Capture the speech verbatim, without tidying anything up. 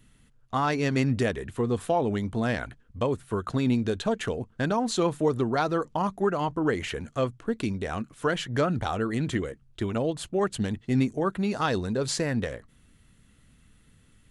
I am indebted for the following plan, both for cleaning the touch hole and also for the rather awkward operation of pricking down fresh gunpowder into it, to an old sportsman in the Orkney island of Sanday.